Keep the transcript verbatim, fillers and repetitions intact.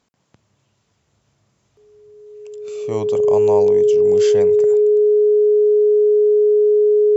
федор аналович мышенко